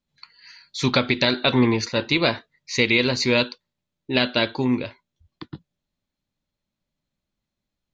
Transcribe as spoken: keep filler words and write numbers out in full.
Su capital administrativa sería la ciudad Latacunga.